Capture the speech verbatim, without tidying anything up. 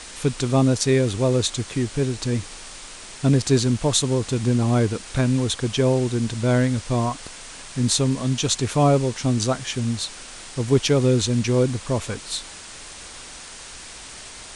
for vanity as well as to cupidity, and it is impossible to deny that Penn was cajoled into bearing a part in some unjustifiable transactions of which others enjoyed the profits.